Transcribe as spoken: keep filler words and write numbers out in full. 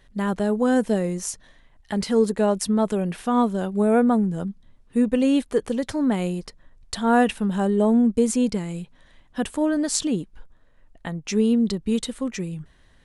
Now there were those, and Hildegard's mother and father were among them, who believed that the little maid, tired from her long busy day, had fallen asleep and dreamed a beautiful dream.